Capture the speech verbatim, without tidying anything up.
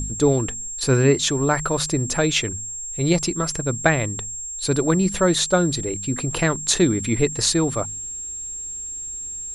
adorned so that it shall lack ostentation, and yet it must have a band, so that when you throw stones at it you can count two if you hit the silver.